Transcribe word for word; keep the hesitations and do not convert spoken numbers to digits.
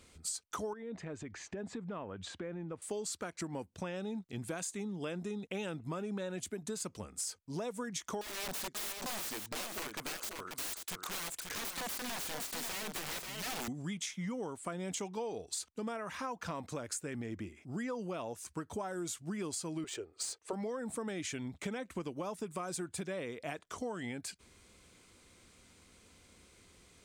Corient has extensive knowledge spanning the full spectrum of planning, investing, lending, and money management disciplines. Leverage Corient's exclusive network of experts to craft custom solutions designed to help you reach your financial goals, no matter how complex they may be. Real wealth requires real solutions. For more information, connect with a wealth advisor today at Corient.